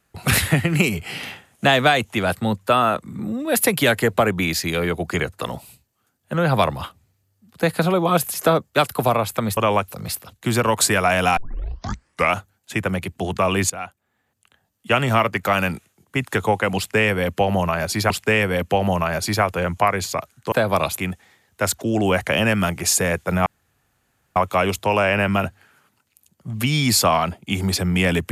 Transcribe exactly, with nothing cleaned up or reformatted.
Niin, näin väittivät, mutta mun mielestä senkin jälkeen pari biisiä on joku kirjoittanut. En ole ihan varma. Mutta ehkä se oli vaan sitä jatkovarastamista. Todella laittamista. Kyllä se rock siellä elää. Siitä mekin puhutaan lisää. Jani Hartikainen, pitkä kokemus T V-pomona ja, sisä- T V-pomona ja sisältöjen parissa. Varaskin. Tässä kuuluu ehkä enemmänkin se, että ne alkaa just olemaan enemmän viisaan ihmisen mielipiteitä.